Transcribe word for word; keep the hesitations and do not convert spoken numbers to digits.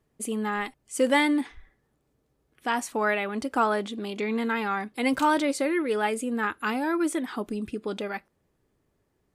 seen that. So then, fast forward, I went to college, majoring in I R. And in college, I started realizing that I R wasn't helping people direct